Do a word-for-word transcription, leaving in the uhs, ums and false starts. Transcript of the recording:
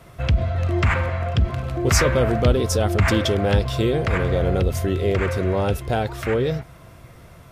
What's up everybody, it's Afro D J Mac here, and I got another free Ableton Live pack for you.